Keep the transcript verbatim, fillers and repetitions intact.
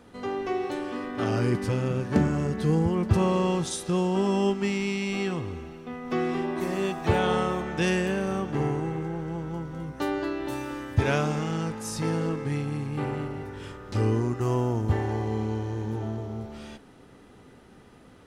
Hai pagato il posto mio, che grande amore, grazie mi dono.